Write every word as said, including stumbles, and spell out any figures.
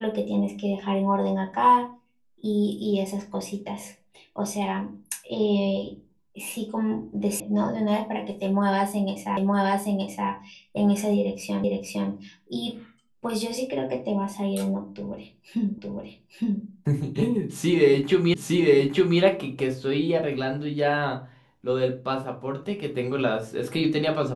lo que tienes que dejar en orden acá y, y esas cositas. O sea, eh, sí, como de, ¿no? De una vez para que te muevas en esa, te muevas en esa, en esa dirección, dirección. Y pues yo sí creo que te vas a ir en octubre, octubre. Sí, de hecho, mira, sí, de hecho, mira que, que estoy arreglando ya lo del pasaporte, que tengo las, es que yo tenía pasaporte